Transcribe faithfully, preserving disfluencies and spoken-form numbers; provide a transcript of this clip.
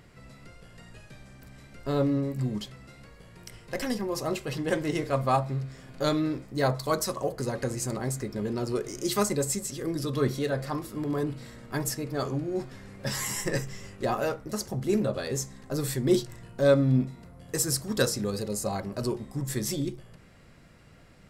Ähm, gut. Da kann ich noch was ansprechen, während wir hier gerade warten. Ähm, ja, Troitz hat auch gesagt, dass ich sein Angstgegner bin. Also, ich weiß nicht, das zieht sich irgendwie so durch. Jeder Kampf im Moment, Angstgegner, uh. ja, äh, das Problem dabei ist, also für mich, ähm, es ist gut, dass die Leute das sagen. Also, gut für sie.